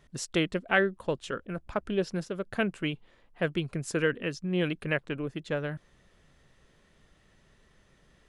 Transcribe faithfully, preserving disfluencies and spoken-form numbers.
The state of agriculture and the populousness of a country have been considered as nearly connected with each other.